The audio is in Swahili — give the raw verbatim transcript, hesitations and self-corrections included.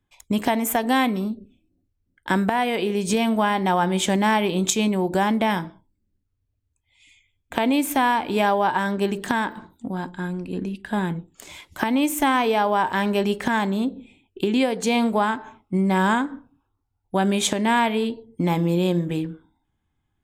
Ni kanisa gani ambayo ilijengwa na wamishonari nchini Uganda? Kanisa ya Waanglikani. Waanglikani. Kanisa ya Waanglikani iliyojengwa na wamishonari na Mirembe.